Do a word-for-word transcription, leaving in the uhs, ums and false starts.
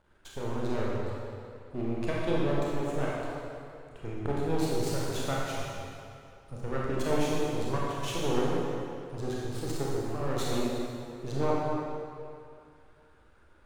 Still reserved, whom Captain Martin reflect, between bitterness and satisfaction, that the reputation of as much chivalry as is consistent with piracy is not